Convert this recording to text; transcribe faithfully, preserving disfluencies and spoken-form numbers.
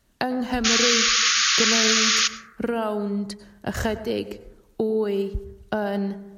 Yng Nghymru, gwneud rownd ychydig wy yn